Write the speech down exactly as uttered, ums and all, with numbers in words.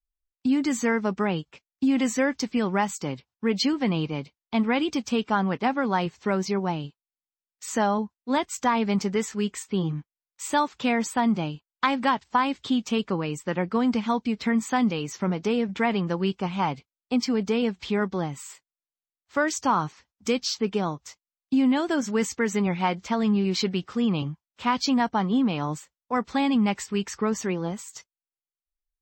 You deserve a break. You deserve to feel rested, rejuvenated, and ready to take on whatever life throws your way. So, let's dive into this week's theme. Self-Care Sunday. I've got five key takeaways that are going to help you turn Sundays from a day of dreading the week ahead into a day of pure bliss. First off, ditch the guilt. You know those whispers in your head telling you you should be cleaning, catching up on emails, or planning next week's grocery list?